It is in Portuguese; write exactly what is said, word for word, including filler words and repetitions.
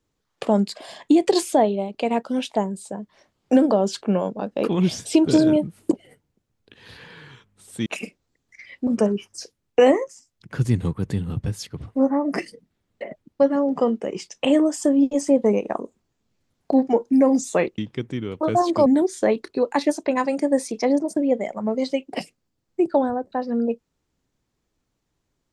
Pronto. E a terceira, que era a Constança. Não gosto que nome, ok? Constança. Simplesmente... Sim. Não texto. Hã? Continua, continua, peço desculpa. Vou dar um, vou dar um contexto. Ela sabia sair da gaiola. Como? Não sei. E continua, vou peço desculpa. Um... Não sei, porque eu às vezes apanhava em cada sítio, às vezes não sabia dela. Uma vez dei, dei com ela atrás da minha...